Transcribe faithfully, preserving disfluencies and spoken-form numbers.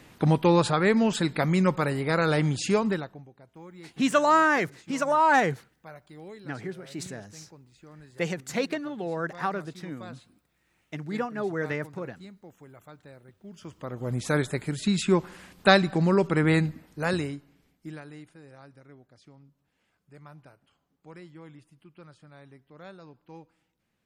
Como todos sabemos, el camino para llegar a la emisión de la convocatoria. He's alive! He's alive! Now, here's what she says. They have taken the Lord out of the tomb, and we don't know where they have put him. Fue la falta de recursos para organizar este ejercicio, tal y como lo prevén la ley y la Ley Federal de Revocación de Mandato. Por ello, el Instituto Nacional Electoral adoptó